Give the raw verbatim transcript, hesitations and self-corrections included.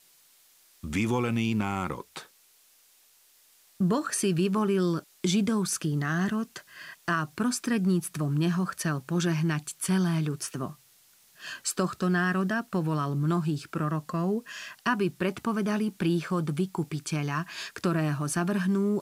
Vyvolený národ. Boh si vyvolil židovský národ a prostredníctvom neho chcel požehnať celé ľudstvo. Z tohto národa povolal mnohých prorokov, aby predpovedali príchod vykupiteľa, ktorého zavrhnú